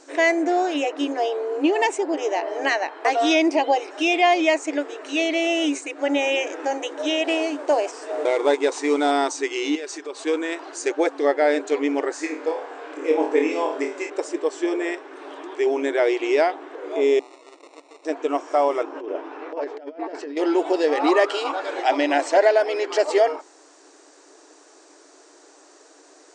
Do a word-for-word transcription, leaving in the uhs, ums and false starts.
Y aquí no hay ni una seguridad, nada. Aquí entra cualquiera y hace lo que quiere y se pone donde quiere y todo eso. La verdad que ha sido una seguidilla de situaciones, secuestro acá dentro del mismo recinto. Hemos tenido distintas situaciones de vulnerabilidad. Eh, la gente no ha estado a la altura. Esta banda se dio el lujo de venir aquí, amenazar a la administración.